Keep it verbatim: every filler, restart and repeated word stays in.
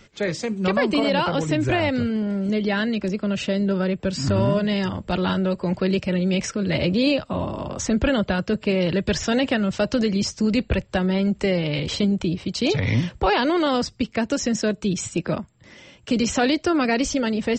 Cioè, sem- non che poi ti dirò, ho sempre mh, negli anni, così conoscendo varie persone, mm-hmm. o parlando con quelli che erano i miei ex colleghi, ho sempre notato che le persone che hanno fatto degli studi prettamente scientifici, sì. poi hanno uno spiccato senso artistico, che di solito magari si manifesta